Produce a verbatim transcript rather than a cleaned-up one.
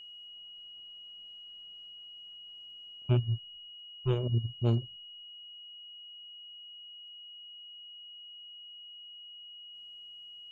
嗯嗯嗯